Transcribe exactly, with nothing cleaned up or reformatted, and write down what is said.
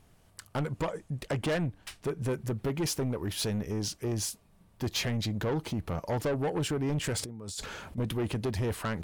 And but again, the, the the biggest thing that we've seen is is the changing goalkeeper. Although what was really interesting was midweek, I did hear Frank